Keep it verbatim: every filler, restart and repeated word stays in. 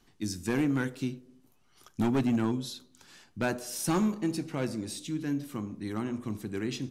is very murky. Nobody knows. But some enterprising student from the Iranian Confederation